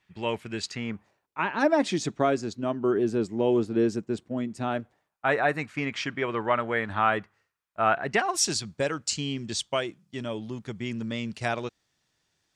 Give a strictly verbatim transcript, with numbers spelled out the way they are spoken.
blow for this team. I, I'm actually surprised this number is as low as it is at this point in time. I, I think Phoenix should be able to run away and hide. Uh, Dallas is a better team despite, you know, Luka being the main catalyst.